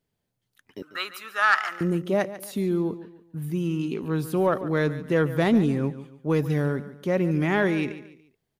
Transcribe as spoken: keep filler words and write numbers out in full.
They do that, and they get to the resort where their venue, where they're getting married,